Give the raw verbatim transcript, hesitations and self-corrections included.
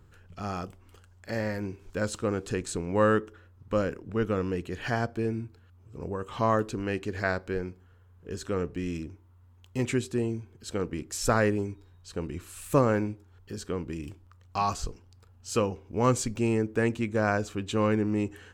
Uh, and that's going to take some work, but we're going to make it happen. We're going to work hard to make it happen. It's going to be interesting. It's going to be exciting. It's going to be fun. It's going to be awesome. So once again, thank you guys for joining me.